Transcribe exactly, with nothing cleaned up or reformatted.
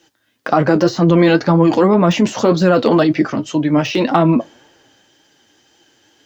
კარგად და სანდომიანად გამოიყურება, მაშინ მსხვერპლზე რატო უნდა იფიქრონ ცუდი, მაშინ ამ